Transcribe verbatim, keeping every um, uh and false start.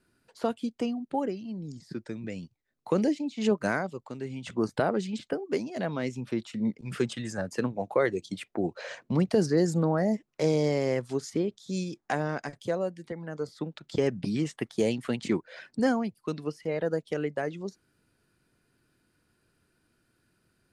Só que tem um porém nisso também. Quando a gente jogava, quando a gente gostava, a gente também era mais infantilizado. Você não concorda que, tipo, muitas vezes não é, é você que... A, aquela determinado assunto que é besta, que é infantil. Não, é que quando você era daquela idade, você...